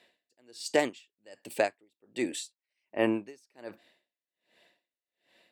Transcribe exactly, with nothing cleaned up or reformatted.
and the stench that the factories produced. And this kind of